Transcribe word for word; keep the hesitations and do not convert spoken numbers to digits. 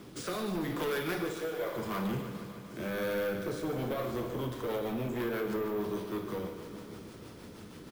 Sam mój kolejnego słowa, kochani, e, to słowo bardzo krótko omówię, bo to tylko